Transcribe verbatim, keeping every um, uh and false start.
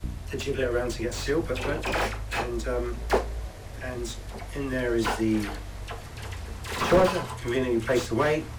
the giblet around to get seal pepper, and um, and in there is the charger, conveniently placed away.